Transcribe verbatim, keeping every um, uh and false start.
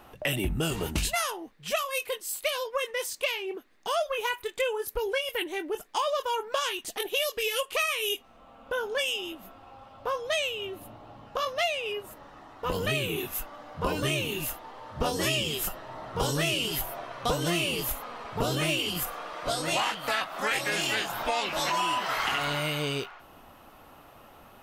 any moment. No! Joey can still win this game! All we have to do is believe in him with all of our might, and he'll be okay! Believe! Believe! Believe! Believe! Believe! Believe! Believe! Believe! Believe! Believe! What the frick is this bullshit? Hey...